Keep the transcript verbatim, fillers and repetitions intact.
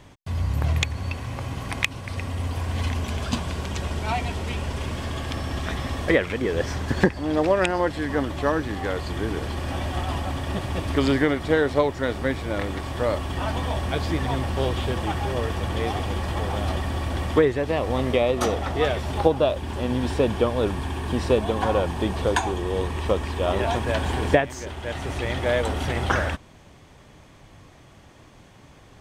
I gotta video this. I mean, I wonder how much he's gonna charge these guys to do this. Because he's gonna tear his whole transmission out of his truck. I've seen him pull shit before. It's amazing what he's pulled out. Wait, is that that one guy that yes. pulled that and he said don't let he said don't let a big truck do a little truck stop? Yeah, that's the, that's, that's the same guy with the same truck.